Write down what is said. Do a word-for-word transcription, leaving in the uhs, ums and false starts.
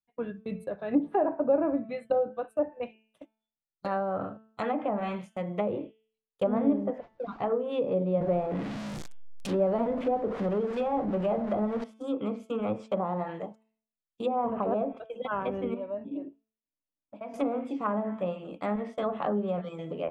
اكل بيتزا، فنفسي اروح اجرب البيتزا والباستا هناك. اه انا كمان تصدقي، كمان نفسي مم. اسافر قوي اليابان. اليابان فيها تكنولوجيا بجد، انا نفسي نفسي نعيش في العالم ده. فيها انا فعلا حاجات كده بسمع عن تحس ان اليابان انت كده. تحس ان انت في عالم تاني. انا نفسي اروح قوي اليابان بجد.